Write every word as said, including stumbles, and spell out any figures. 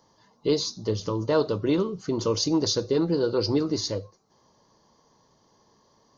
És des del deu d'abril fins al cinc de setembre de dos mil disset.